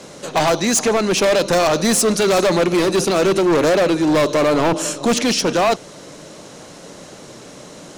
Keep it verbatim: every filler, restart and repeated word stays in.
अहादीस के मन में शोहरत है, अहादीस उनसे ज्यादा मरवी है, जिसने हज़रत अबू हुरैरा रज़ियल्लाहु तआला अन्हु कुछ की शुजाअत